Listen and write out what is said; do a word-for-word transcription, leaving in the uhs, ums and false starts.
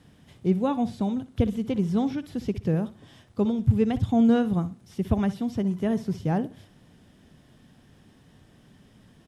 et voir ensemble quels étaient les enjeux de ce secteur, comment on pouvait mettre en œuvre ces formations sanitaires et sociales.